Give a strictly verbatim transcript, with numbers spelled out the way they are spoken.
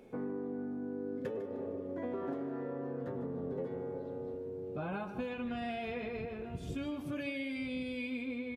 para hacerme sufrir.